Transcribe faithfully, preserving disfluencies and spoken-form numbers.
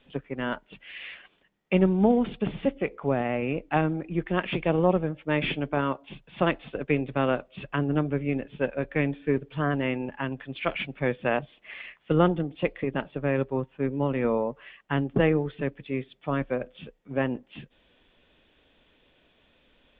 looking at. In a more specific way, um, you can actually get a lot of information about sites that have been developed and the number of units that are going through the planning and construction process. For London particularly, that's available through Molior, and they also produce private rent